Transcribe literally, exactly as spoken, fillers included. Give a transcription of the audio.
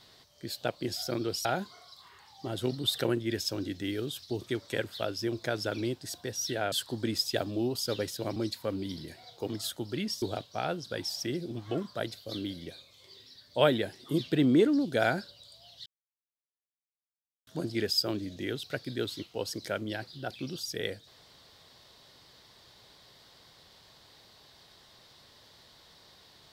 que está pensando assim, mas vou buscar uma direção de Deus, porque eu quero fazer um casamento especial. Descobrir se a moça vai ser uma mãe de família, como descobrir se o rapaz vai ser um bom pai de família. Olha, em primeiro lugar, uma direção de Deus, para que Deus possa encaminhar, que dá tudo certo.